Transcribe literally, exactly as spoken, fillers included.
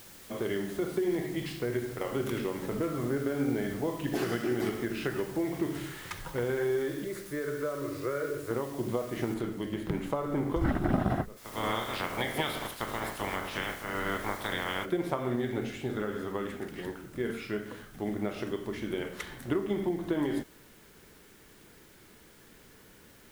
Materiałów sesyjnych i cztery sprawy bieżące. Bez zbędnej zwłoki przechodzimy do pierwszego punktu i stwierdzam, że w roku dwa tysiące dwudziestym czwartym komisja żadnych wniosków, co Państwo macie w materiale. Tym samym jednocześnie zrealizowaliśmy pierwszy punkt naszego posiedzenia. Drugim punktem jest